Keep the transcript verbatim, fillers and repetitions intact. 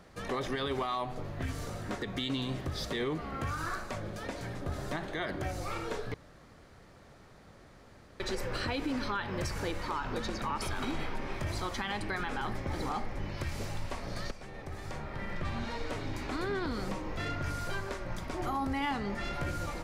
Goes really well with the beanie stew. That's good. Which is piping hot in this clay pot, which is awesome. So I'll try not to burn my mouth as well. Mmm. Oh man.